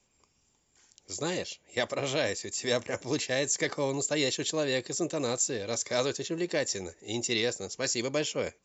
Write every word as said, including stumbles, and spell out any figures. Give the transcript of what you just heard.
Знаешь, я поражаюсь, у тебя прям получается какого настоящего человека с интонацией. Рассказывать очень увлекательно и интересно. Спасибо большое.